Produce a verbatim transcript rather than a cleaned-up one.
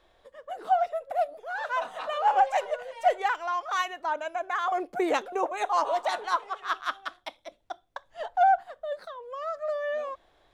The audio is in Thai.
มันขอฉันแต่งงานแล้วมันฉันฉันอยากร้องไห้แต่ตอนนั้นหน้ามันเปียกดูไม่ออกว่าฉันร้องไห้มันขำมากเลย